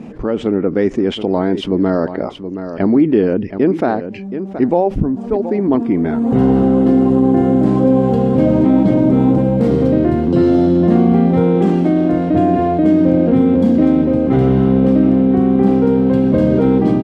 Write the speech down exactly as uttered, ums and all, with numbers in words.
president of Atheist Alliance of America. And we did, in fact, evolve from filthy monkey men.